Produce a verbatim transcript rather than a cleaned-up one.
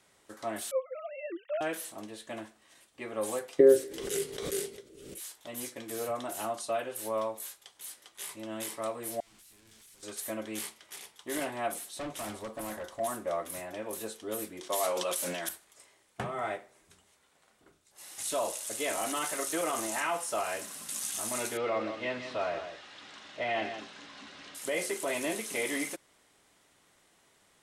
kind of I'm just going to give it a lick here, and you can do it on the outside as well. You know, you probably want to, because it's going to be, you're going to have sometimes looking like a corn dog, man. It'll just really be piled up in there. Alright, so again, I'm not going to do it on the outside, I'm going to do it on the inside. And basically an indicator, you can